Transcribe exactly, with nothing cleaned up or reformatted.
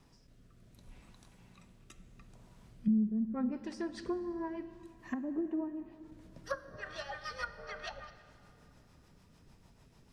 And don't forget to subscribe. Have a good one.